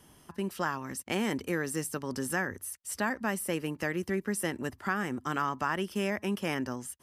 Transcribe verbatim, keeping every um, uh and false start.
Popping flowers, and irresistible desserts. Start by saving thirty-three percent with Prime on all body care and candles.